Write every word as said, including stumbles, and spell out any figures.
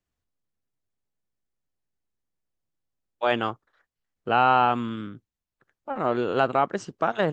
Bueno, la, mm, bueno, la trama principal es